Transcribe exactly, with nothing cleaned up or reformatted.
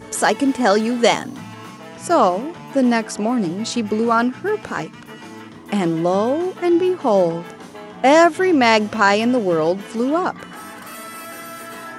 I can tell you then." So the next morning she blew on her pipe, and lo and behold, every magpie in the world flew up.